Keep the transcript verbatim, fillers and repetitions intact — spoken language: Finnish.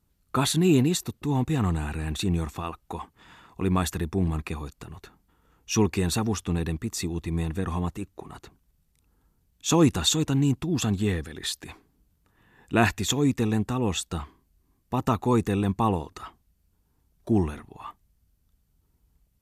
Kas niin, istu tuohon pianon ääreen, Signor Falco, oli maisteri Pungman kehoittanut, sulkien savustuneiden pitsiuutimien verhoamat ikkunat. Soita, soita niin tuusan jeevelisti. Lähti soitellen talosta, pata koitellen palolta. Kullervoa.